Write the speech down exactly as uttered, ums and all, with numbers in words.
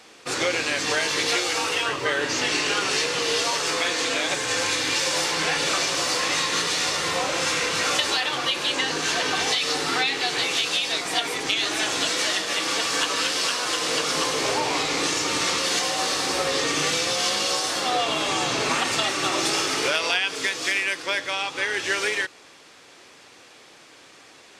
It's good in that Brad McEwen repaired. Mention that. Because I don't think he does. I don't think Brad does anything either except for dance and looks at it. The lamps continue to click off. There's your leader.